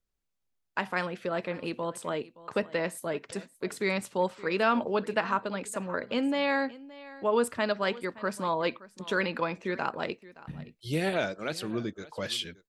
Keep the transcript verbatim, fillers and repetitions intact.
I finally feel like I'm able to like quit this, like to experience full freedom? What did that happen like somewhere in there? What was kind of like your personal like journey going through that? Like, yeah, no, that's a really good question.